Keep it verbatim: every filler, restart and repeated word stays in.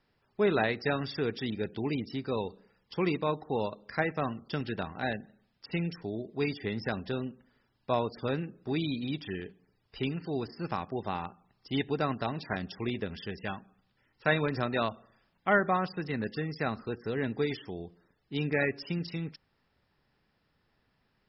未来将设置一个独立机构，处理包括开放政治档案、清除威权象征、保存不义遗址、平复司法不法及不当党产处理等事项。蔡英文强调，二八事件的真相和责任归属应该清清